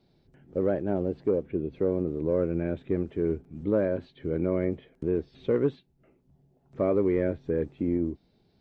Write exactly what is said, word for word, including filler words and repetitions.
But right now, let's go up to the throne of the Lord and ask Him to bless, to anoint this service. Father, we ask that you